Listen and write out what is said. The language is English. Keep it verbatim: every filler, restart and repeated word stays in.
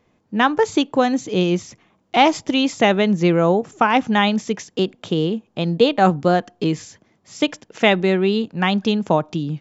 Number sequence is S three seven zero five nine six eight K and date of birth is sixth February nineteen forty.